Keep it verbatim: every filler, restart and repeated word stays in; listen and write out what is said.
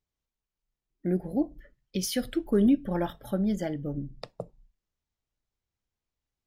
Le groupe est surtout connu pour leurs premiers albums.